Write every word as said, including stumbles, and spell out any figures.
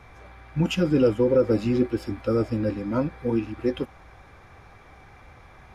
Muchas de las obras allí representadas en alemán o el libreto